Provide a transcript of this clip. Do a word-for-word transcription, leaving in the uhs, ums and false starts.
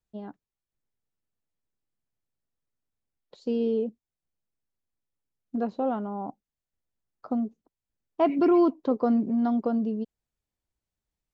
mia. Sì, da sola no. Con- È brutto con- non condividere.